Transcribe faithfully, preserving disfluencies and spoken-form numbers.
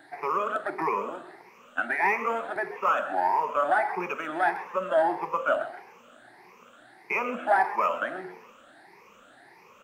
The route of the groove and the angles of its sidewalls are likely to be less than those of the fillet. In flat welding,